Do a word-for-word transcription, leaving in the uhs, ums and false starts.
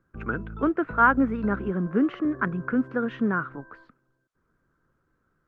Und befragen Sie nach Ihren Wünschen an den künstlerischen Nachwuchs.